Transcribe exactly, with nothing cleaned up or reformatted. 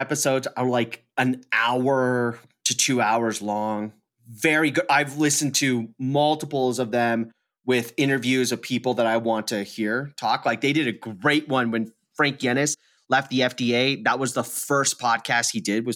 episodes are like an hour to two hours long. Very good. I've listened to multiples of them with interviews of people that I want to hear talk. Like they did a great one when Frank Yenis left the F D A. That was the first podcast he did, was